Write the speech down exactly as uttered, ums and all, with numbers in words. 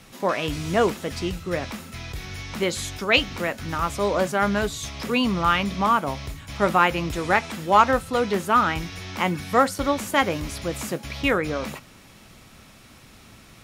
for a no-fatigue grip. This straight grip nozzle is our most streamlined model, providing direct water flow design and versatile settings with superior power.